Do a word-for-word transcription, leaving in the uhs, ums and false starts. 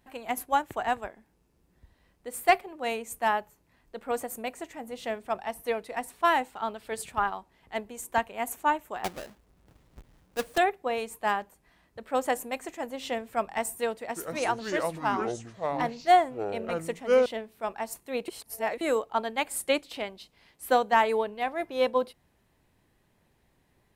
as one forever. The second way is that the process makes a transition from S zero to S five on the first trial and be stuck in S five forever. The third way is that the process makes a transition from S zero to S three on the first trial, and then it makes a transition from S three to S two on the next state change, so that it will never be able to